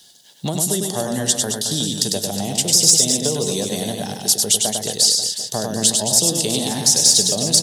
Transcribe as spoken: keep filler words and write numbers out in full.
Monthly partners are key to the financial sustainability of Anabaptist Perspectives. Partners also gain access to bonus